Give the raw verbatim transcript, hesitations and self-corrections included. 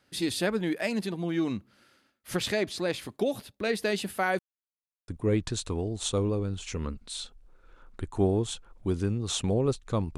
Ze hebben nu eenentwintig miljoen verscheept slash verkocht, PlayStation vijf. The greatest of all solo instruments, because within the smallest company